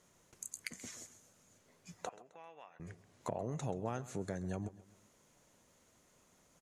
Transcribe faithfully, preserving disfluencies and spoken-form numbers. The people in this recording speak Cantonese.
土瓜灣港島灣附近有無